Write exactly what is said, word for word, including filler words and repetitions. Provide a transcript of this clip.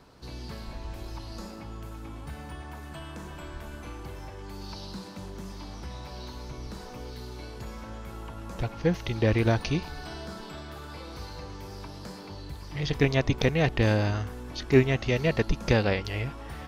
Dark Wave dihindari lagi. Ini skillnya tiga ini ada, skillnya dia ini ada tiga kayaknya ya.